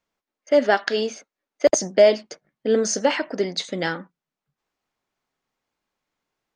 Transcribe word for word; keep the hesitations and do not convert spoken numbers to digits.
Tabaqit, tasebbalt, lmesbeḥ akked lǧefna.